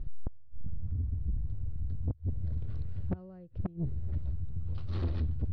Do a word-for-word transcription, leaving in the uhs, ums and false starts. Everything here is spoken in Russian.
I like him.